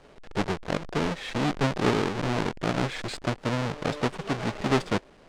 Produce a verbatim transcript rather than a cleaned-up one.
Por otra parte, sí, dentro de una de cada se está poniendo esto fotos de estilo